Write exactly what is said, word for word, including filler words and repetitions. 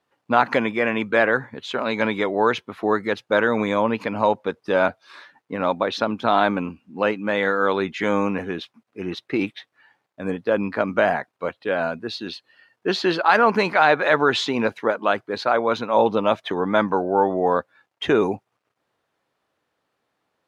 not going to get any better. It's certainly going to get worse before it gets better, and we only can hope that, uh, you know, by sometime in late May or early June, it is it is peaked, and that it doesn't come back. But uh, this is this is I don't think I've ever seen a threat like this. I wasn't old enough to remember World War Two.